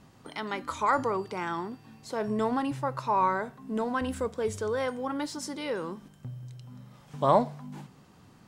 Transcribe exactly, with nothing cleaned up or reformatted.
and my car broke down, so I have no money for a car, no money for a place to live. What am I supposed to do? Well,